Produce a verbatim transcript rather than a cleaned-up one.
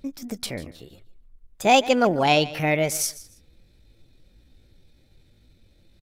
into the turnkey. Take him away, Curtis.